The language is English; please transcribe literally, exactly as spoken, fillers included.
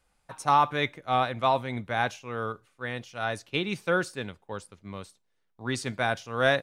a topic uh, involving Bachelor franchise. Katie Thurston, of course, the most recent Bachelorette,